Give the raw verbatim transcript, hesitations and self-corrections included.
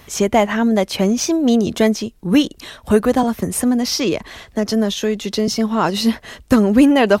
携带他们的全新迷你专辑 We 回归到了粉丝们的视野。那真的说一句真心话，就是等 Winner 的